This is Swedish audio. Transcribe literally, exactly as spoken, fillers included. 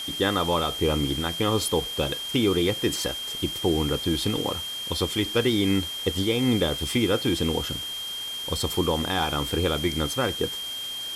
gärna vara att pyramiderna kunde ha stått där teoretiskt sett i tvåhundratusen år. Och så flyttade in ett gäng där för fyra tusen år sedan. Och så får de äran för hela byggnadsverket.